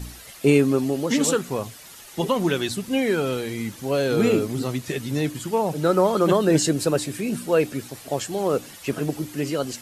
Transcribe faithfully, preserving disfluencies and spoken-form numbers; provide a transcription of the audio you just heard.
Et moi, moi, une seule fois. Pourtant, vous l'avez soutenu. Euh, il pourrait euh, oui. vous inviter à dîner plus souvent. Non, non, non, non, mais ça m'a suffi une fois. Et puis, franchement, euh, j'ai pris beaucoup de plaisir à discuter.